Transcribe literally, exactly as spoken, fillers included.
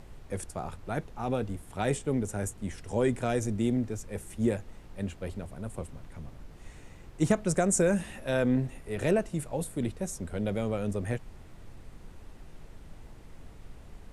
F zwei Punkt acht bleibt, aber die Freistellung, das heißt die Streukreise, dem des F vier entsprechen auf einer Vollformatkamera. Ich habe das Ganze ähm, relativ ausführlich testen können, da werden wir bei unserem Hashtag